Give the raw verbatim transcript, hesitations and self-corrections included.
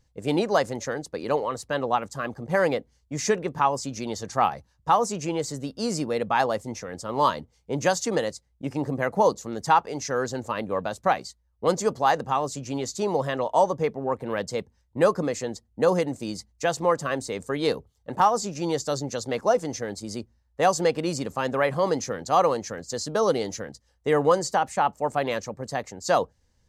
If you need life insurance, but you don't want to spend a lot of time comparing it, you should give Policy Genius a try. Policy Genius is the easy way to buy life insurance online. In just two minutes, you can compare quotes from the top insurers and find your best price. Once you apply, the Policy Genius team will handle all the paperwork and red tape. No commissions, no hidden fees, just more time saved for you. And Policy Genius doesn't just make life insurance easy. They also make it easy to find the right home insurance, auto insurance, disability insurance. They are one-stop shop for financial protection. So,